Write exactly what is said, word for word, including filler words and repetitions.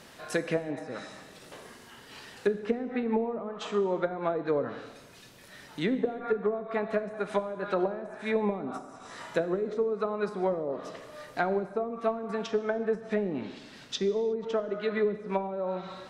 to cancer. It can't be more untrue about my daughter. You, Doctor Grubb, can testify that the last few months that Rachel was on this world and was sometimes in tremendous pain, she always tried to give you a smile